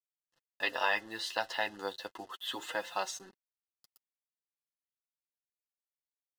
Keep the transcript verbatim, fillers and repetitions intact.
ein eigenes Lateinwörterbuch zu verfassen.